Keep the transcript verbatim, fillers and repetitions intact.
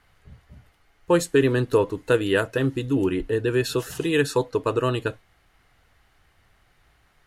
Poi sperimentò tuttavia tempi duri e deve soffrire sotto padroni cattivi.